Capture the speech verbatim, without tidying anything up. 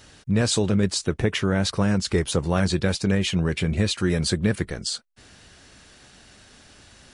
Nestled amidst the picturesque landscapes of lies a destination rich in history and significance.